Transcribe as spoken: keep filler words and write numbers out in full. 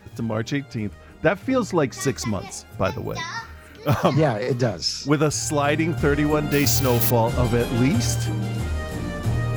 to March eighteenth. That feels like six months, by the way. Um, yeah, it does. With a sliding thirty-one day snowfall of at least